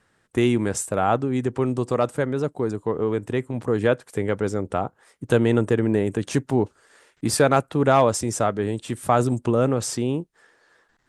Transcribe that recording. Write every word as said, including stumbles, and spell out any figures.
o mestrado e depois no doutorado foi a mesma coisa. Eu, co- eu entrei com um projeto que tem que apresentar e também não terminei. Então, tipo, isso é natural, assim, sabe? A gente faz um plano assim